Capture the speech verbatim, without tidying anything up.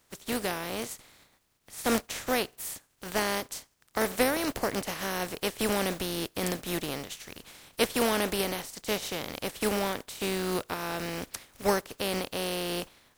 with you guys some traits that are very important to have if you want to be in the beauty industry, if you want to be an esthetician, if you want to um, work in a